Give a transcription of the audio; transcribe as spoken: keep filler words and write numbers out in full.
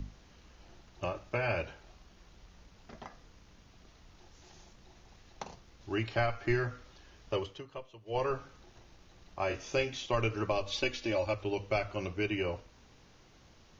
Not bad. Recap here. That was two cups of water. I think started at about sixty. I'll have to look back on the video.